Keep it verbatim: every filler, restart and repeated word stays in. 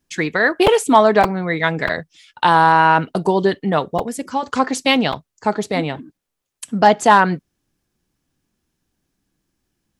retriever. We had a smaller dog when we were younger. Um, a golden, no, what was it called? Cocker Spaniel, Cocker Spaniel. Mm-hmm. But, um,